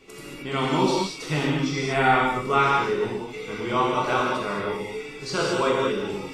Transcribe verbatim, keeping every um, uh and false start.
You know, most tins you have the black label, and we all got that terrible. This has the white label.